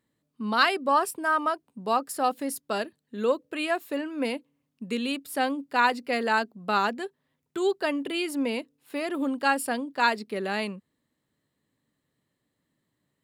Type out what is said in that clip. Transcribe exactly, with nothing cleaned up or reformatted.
माय boss नामक box office पर लोकप्रिय फिल्ममे दिलीप सङ्ग काज कयलाक बाद टू कंट्रीजमे फेर हुनका सङ्ग काज कयलनि।